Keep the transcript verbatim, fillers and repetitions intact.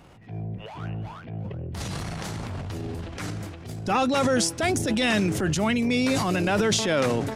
Dog lovers, thanks again for joining me on another show.